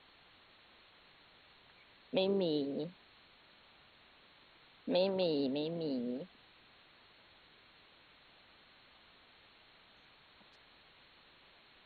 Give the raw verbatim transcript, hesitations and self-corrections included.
ไม่มีไม่มีไม่มี